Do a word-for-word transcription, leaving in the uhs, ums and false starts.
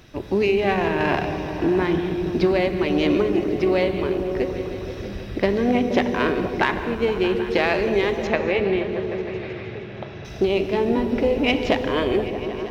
Uya này jual mình mình jual mình cái cái nó nghe chả ta cứ gì gì chở nhá chở bên này nhẹ cái nó cứ nghe chả